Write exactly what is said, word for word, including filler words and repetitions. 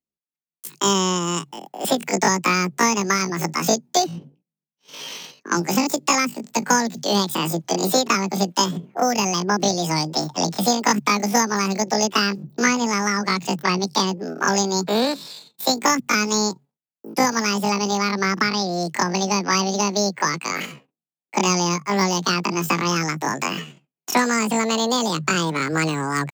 Sitten kun tuota, toinen maailmansota syttyi, onko se nyt sitten laskettu kolmekymmentäyhdeksän syttyi, niin siitä alkoi sitten uudelleen mobilisointi. Eli siinä kohtaa, kun suomalainen, kun tuli tämä Mainilan laukaukset vai mikä nyt oli, niin mm. siinä kohtaa niin suomalaisilla meni varmaan pari viikkoa, menikö vai menikö viikkoakaan, kun ne oli, oli jo käytännössä rajalla tuolta. Suomalaisilla meni neljä päivää Mainilan laukaukset.